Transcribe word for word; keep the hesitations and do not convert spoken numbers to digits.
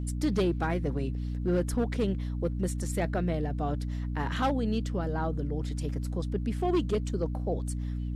Today, by the way, we were talking with Mister Seakamela about uh, how we need to allow the law to take its course. But before we get to the courts,